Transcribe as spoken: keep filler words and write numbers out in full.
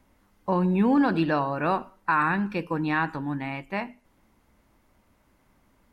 Ognuno di loro ha anche coniato monete